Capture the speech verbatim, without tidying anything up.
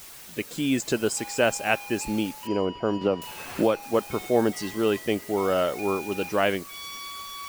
the keys to the success at this meet, you know, in terms of what, what performances really think were, uh, were, were the driving